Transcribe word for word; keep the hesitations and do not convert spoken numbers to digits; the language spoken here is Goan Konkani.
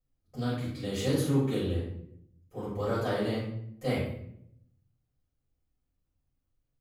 ना कितलेशेच लोक गेल्ले, पूण परत आयलें तें एक.